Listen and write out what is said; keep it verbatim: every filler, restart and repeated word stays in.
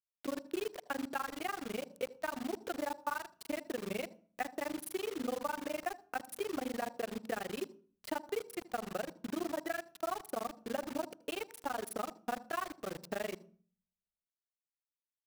तुर्कीक अंताल्या में एकटा मुक्त व्यापार क्षेत्र में एफएमसी नोवामेडक अस्सी महिला कर्मचारी छब्बीस सितंबर दू हजार छओ सँ लगभग एक साल सँ हड़ताल पर छथि।